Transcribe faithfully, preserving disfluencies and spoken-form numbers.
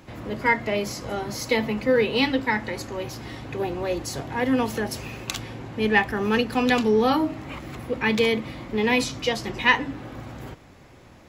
the cracked ice uh, Stephen Curry, and the cracked ice Dwayne Wade. So I don't know if that's made back our money. Comment down below. I did, and a nice Justin Patton.